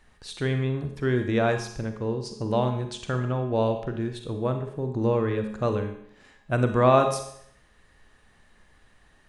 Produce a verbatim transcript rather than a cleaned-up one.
streaming through the ice pinnacles along its terminal wall produced a wonderful glory of color, and the broad